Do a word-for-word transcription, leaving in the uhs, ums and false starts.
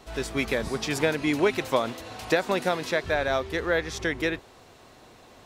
this weekend, which is going to be wicked fun. Definitely come and check that out. Get registered, get a